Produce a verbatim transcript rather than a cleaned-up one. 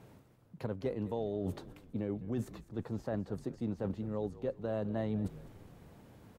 kind of get involved, you know, with the consent of sixteen and seventeen year olds, get their names